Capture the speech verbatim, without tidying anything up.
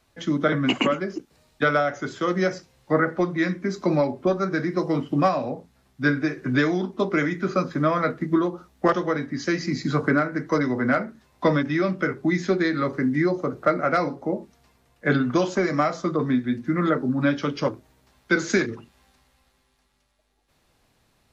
tributarias mensuales y a las accesorias correspondientes como autor del delito consumado del de, de hurto previsto y sancionado en el artículo cuatrocientos cuarenta y seis, inciso penal del Código Penal, cometido en perjuicio del ofendido forestal Arauco el doce de marzo del dos mil veintiuno en la comuna de Cholchol. Tercero,